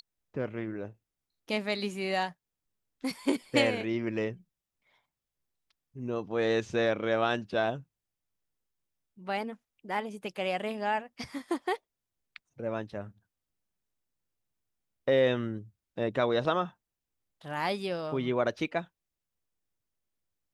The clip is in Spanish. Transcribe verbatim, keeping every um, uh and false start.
Terrible, Qué felicidad. terrible. No puede ser revancha. Bueno, dale, si te quería arriesgar. Revancha. Em, eh, Kaguya-sama, Rayo. Fujiwara chica.